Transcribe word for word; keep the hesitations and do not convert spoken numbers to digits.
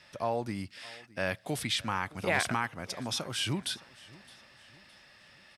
Al die uh, koffiesmaak met alle ja. smaken. Het is allemaal zo zoet.